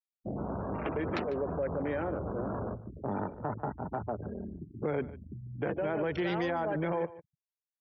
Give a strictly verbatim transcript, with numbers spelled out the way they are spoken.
Basically looks like a Miata. Huh? But that's not like any Miata, no. Like